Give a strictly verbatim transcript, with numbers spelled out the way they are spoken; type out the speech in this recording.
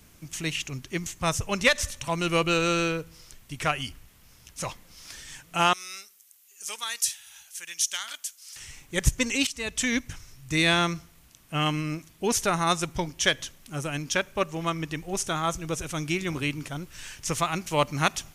Pflicht und Impfpass. Und jetzt, Trommelwirbel, die K I. So, ähm, soweit für den Start. Jetzt bin ich der Typ, der ähm, Osterhase Punkt chat, also einen Chatbot, wo man mit dem Osterhasen über das Evangelium reden kann, zu verantworten hat.